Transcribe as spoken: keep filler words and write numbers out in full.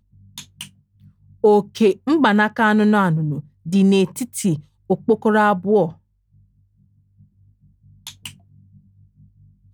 Oke mgbanaka anụnụ anụnụ dị n'etiti okpokoro abụọ.